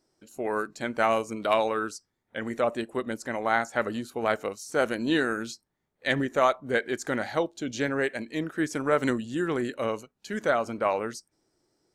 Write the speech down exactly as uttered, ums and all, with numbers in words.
for ten thousand dollars, and we thought the equipment's going to last, have a useful life of seven years, and we thought that it's going to help to generate an increase in revenue yearly of two thousand dollars,